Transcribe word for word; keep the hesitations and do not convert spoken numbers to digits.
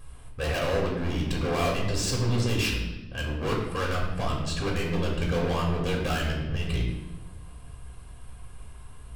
They had all agreed to go out into civilization and work for enough funds to enable them to go on with their diamond making.